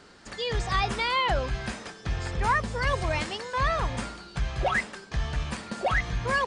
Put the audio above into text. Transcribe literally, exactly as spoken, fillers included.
Excuse, I know. Start programming mode. Pro